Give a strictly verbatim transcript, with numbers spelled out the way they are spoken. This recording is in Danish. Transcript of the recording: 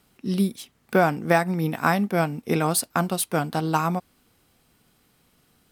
lide børn, hverken mine egne børn eller også andres børn, der larmer.